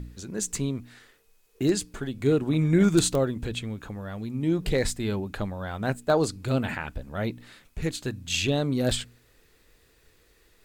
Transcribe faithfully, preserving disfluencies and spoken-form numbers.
And this team is pretty good. We knew the starting pitching would come around. We knew Castillo would come around. That's that was gonna happen, right? Pitched a gem yesterday.